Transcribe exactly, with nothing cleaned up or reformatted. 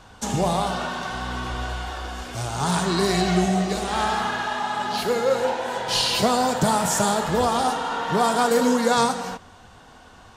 toi. Alléluia. Je chante à sa gloire. Gloire, alléluia.